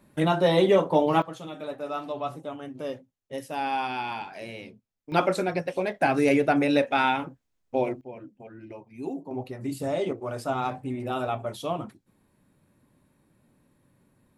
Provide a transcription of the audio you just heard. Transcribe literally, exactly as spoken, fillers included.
Imagínate ellos con una persona que le esté dando básicamente esa, eh, una persona que esté conectado y ellos también le pagan por, por, por los views, como quien dice ellos, por esa actividad de la persona.